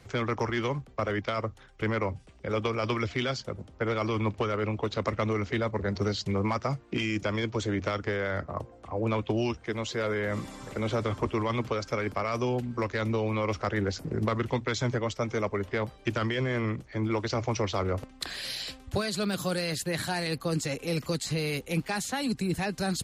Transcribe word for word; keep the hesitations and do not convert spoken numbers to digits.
hacer el recorrido para evitar, primero, las doble, doble filas. Pérez Galdós no puede haber un coche aparcando doble fila porque entonces nos mata. Y también pues evitar que algún autobús que no sea de que no sea de transporte urbano pueda estar ahí parado, bloqueando uno de los carriles. Va a haber presencia constante de la policía y también en, en lo que es Alfonso el Sabio. Pues lo mejor es dejar el coche, el coche en casa y utilizar el transporte